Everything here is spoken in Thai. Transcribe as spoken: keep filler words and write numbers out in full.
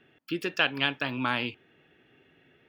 พี่จะจัดงานแต่งใหม่